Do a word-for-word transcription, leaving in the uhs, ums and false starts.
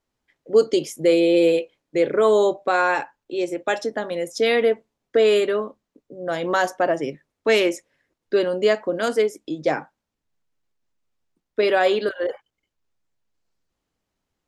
boutiques de, de ropa y ese parche también es chévere, pero no hay más para hacer. Pues tú en un día conoces y ya, pero ahí lo,